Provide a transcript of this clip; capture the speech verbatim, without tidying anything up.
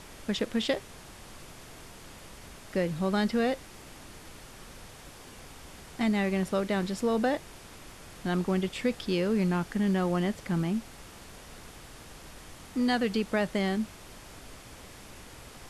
Push it, push it. Good. Hold on to it. And now you're going to slow it down just a little bit. And I'm going to trick you. You're not going to know when it's coming. Another deep breath in.